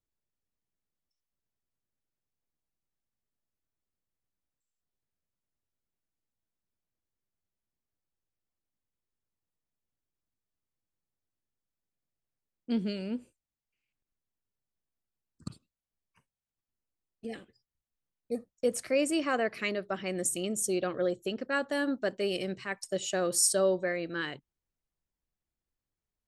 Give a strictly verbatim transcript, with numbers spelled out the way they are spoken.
Hmm. Yeah. It, it's crazy how they're kind of behind the scenes, so you don't really think about them, but they impact the show so very much.